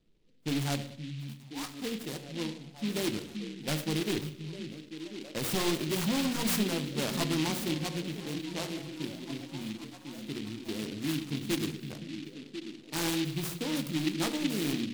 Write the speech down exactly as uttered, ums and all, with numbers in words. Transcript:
So you have one paycheck with two labor. That's what it is. Uh, so the whole notion of uh, how the Muslim public is starting to, to, to, to uh, reconfigure itself. And historically, not only in